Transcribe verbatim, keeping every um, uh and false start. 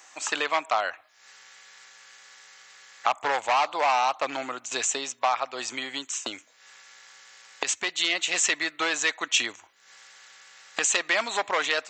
se levantar. Aprovado a ata número dezesseis barra dois mil e vinte e cinco. Expediente recebido do Executivo. Recebemos o projeto